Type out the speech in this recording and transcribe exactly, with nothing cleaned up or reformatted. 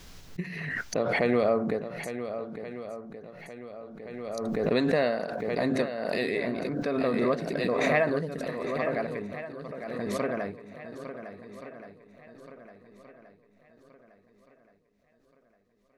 طب حلو قوي بجد، طب حلو قوي بجد، حلو قوي بجد، طب حلو قوي بجد، حلو قوي بجد. طب انت انت يعني انت لو دلوقتي، لو حالا دلوقتي تفتح تتفرج على فيلم، هتتفرج على ايه؟ هتتفرج على ايه؟